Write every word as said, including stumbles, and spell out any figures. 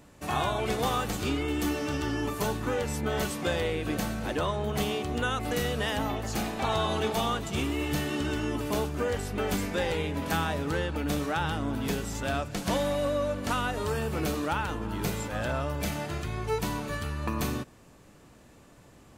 I only want you for Christmas, baby. I don't need nothing else. I only want you for Christmas, baby. Tie a ribbon around yourself. Oh, tie a ribbon around yourself.